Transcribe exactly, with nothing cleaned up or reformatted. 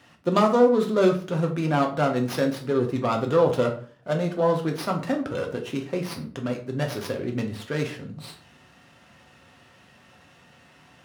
The mother was loath to have been outdone in sensibility by the daughter, and it was with some temper that she hastened to make the necessary ministrations.